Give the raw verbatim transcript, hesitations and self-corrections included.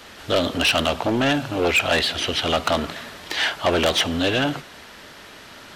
Դա նշանակում է, որ այս սոցիալական ավելացումները